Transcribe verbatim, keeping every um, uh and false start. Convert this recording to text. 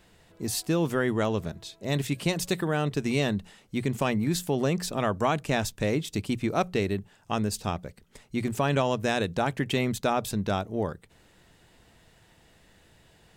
is still very relevant. And if you can't stick around to the end, you can find useful links on our broadcast page to keep you updated on this topic. You can find all of that at d r james dobson dot org.